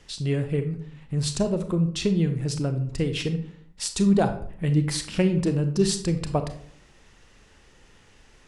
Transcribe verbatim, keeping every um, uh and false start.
near him, instead of continuing his lamentation, stood up and exclaimed in a distinct but